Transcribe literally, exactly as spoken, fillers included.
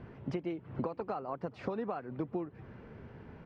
যেটি গতকাল অর্থাৎ শনিবার দুপুর